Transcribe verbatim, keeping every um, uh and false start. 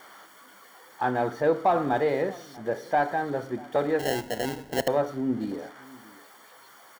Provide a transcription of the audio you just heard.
En el seu palmarès destaquen les victòries de diferents proves d'un dia.